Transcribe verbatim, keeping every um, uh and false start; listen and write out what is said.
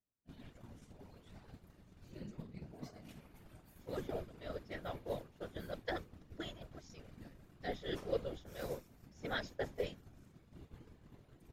那种佛像，那种并不行。佛手都没有见到过，说真的，但不一定不行。但是佛手是没有，起码是在 C。